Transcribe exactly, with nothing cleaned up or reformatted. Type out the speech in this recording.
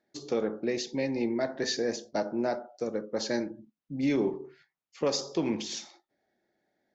to replace many matrices but not to represent few frustums.